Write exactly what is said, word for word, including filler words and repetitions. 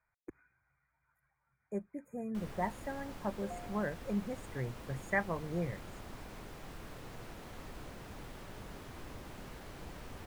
It became the best-selling published work in history for several years.